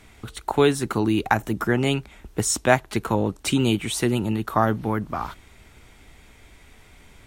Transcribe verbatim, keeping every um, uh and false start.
looked quizzically at the grinning, bespectacled teenager sitting in the cardboard box.